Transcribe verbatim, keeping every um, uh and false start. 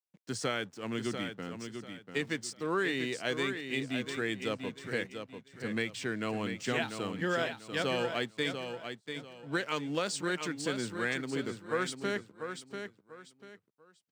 decides I'm going to go defense. I'm going to go defense. If it's three, if it's three I think Indy I think trades Indy up a pick up a to make sure no one jumps them. You're right. So, yep, so you're right. I think so I think so, unless Richardson unless is randomly the first pick, first pick, first pick.